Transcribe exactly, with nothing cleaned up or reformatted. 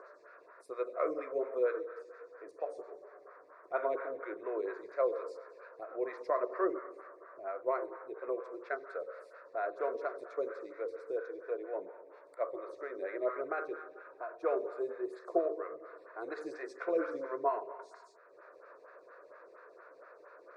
so that only one verdict is possible. And like all good lawyers, he tells us uh, what he's trying to prove, uh, right in the penultimate chapter, uh, John chapter twenty, verses thirty to thirty-one, up on the screen there. You know, I can imagine uh, John's in this courtroom, and this is his closing remarks.